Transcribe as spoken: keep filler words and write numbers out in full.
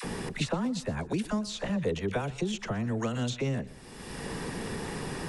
Besides that, we felt savage about his trying to run us in.